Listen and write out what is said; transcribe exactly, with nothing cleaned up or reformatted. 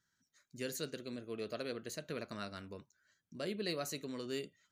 ஜெருசலத்திற்கும் இருக்கக்கூடிய தொடர்பை பற்றி சற்று விளக்கமாக காண்போம். பைபிளை வாசிக்கும் பொழுது